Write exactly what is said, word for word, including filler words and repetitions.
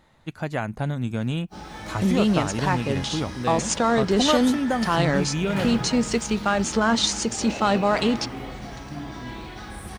하지 않다는 의견이 Convenience package. All-Star Edition. Tires. P two sixty-five slash sixty-five R eight.